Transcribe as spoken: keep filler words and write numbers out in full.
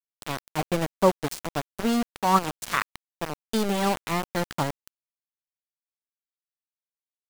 Uh, I've been focused on a three-pronged attack from a female and her partner.